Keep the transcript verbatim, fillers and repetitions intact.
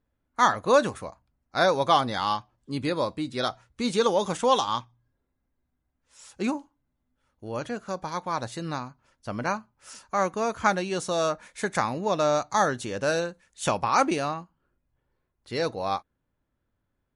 二哥就说：哎，我告诉你啊，你别把我逼急了，逼急了我可说了啊。哎呦，我这颗八卦的心呢，怎么着？二哥看的意思是掌握了二姐的小把柄？结果